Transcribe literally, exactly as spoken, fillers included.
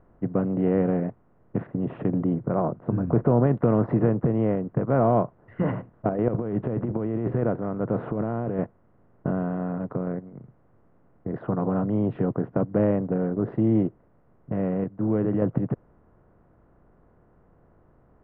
di bandiere e finisce lì, però insomma mm. in questo momento non si sente niente, però ah, io poi, cioè tipo ieri sera sono andato a suonare, uh, con, che suono con amici, ho questa band così, e due degli altri